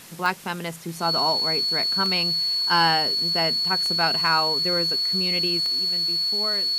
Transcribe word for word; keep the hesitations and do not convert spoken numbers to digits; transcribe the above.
black feminist who saw the alt-right threat coming, uh, that talks about how there was a communities even before